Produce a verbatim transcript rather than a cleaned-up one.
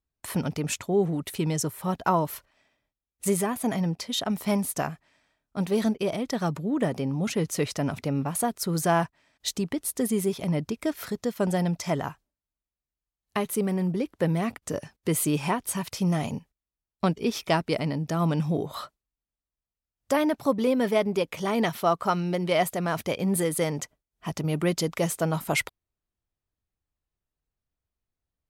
Zöpfen und dem Strohhut fiel mir sofort auf. Sie saß an einem Tisch am Fenster, und während ihr älterer Bruder den Muschelzüchtern auf dem Wasser zusah, stibitzte sie sich eine dicke Fritte von seinem Teller. Als sie meinen Blick bemerkte, biss sie herzhaft hinein, und ich gab ihr einen Daumen hoch. »Deine Probleme werden dir kleiner vorkommen, wenn wir erst einmal auf der Insel sind«, hatte mir Bridget gestern noch versprochen.